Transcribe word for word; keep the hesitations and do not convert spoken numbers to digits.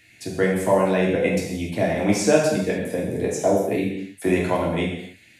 to bring foreign labour into the U K. And we certainly don't think that it's healthy for the economy